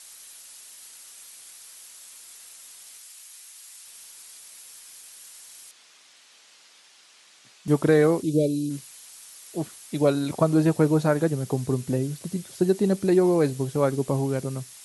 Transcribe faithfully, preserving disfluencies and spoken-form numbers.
Yo creo, igual, uf, igual cuando ese juego salga, yo me compro un Play. ¿Usted, ti- usted ya tiene Play o Xbox o algo para jugar o no?